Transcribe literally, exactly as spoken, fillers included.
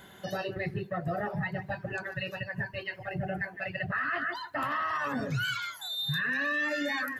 Kembali resiko dorong hajamkan ke belakang, terima dengan santainya kembali sodorkan kembali ke depan. Tor. Hayang